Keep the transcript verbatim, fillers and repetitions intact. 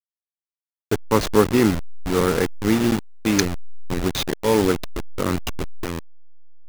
because for him you are a green field on which he always returns to again.